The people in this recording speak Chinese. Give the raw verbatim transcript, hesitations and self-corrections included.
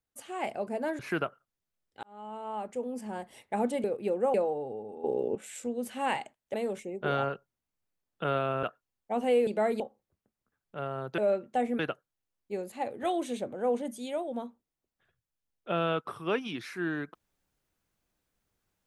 菜，OK，那是是的，啊中餐，然后这里有有肉有蔬菜，没有水果，呃呃然后它也有里边儿有呃，对呃，但是对的，有菜肉是什么肉？是鸡肉吗？呃，可以是